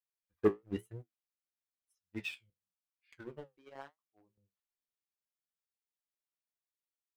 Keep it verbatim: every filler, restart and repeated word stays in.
Wir sind zwischen Schönberg und